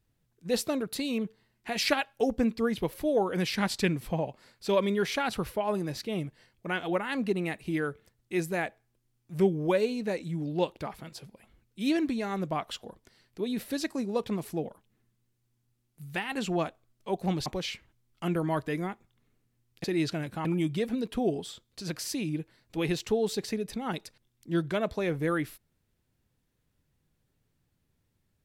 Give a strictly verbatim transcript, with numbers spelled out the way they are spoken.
This Thunder team has shot open threes before, and the shots didn't fall. So, I mean, your shots were falling in this game. What, I, what I'm getting at here is that the way that you looked offensively, even beyond the box score, the way you physically looked on the floor, that is what Oklahoma accomplished under Mark Daigneault. City is going to accomplish. And when you give him the tools to succeed, the way his tools succeeded tonight, you're going to play a very